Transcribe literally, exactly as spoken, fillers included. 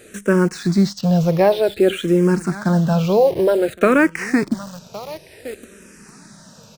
dwudziesta trzydzieści na zegarze, pierwszy dzień marca w kalendarzu. Mamy wtorek.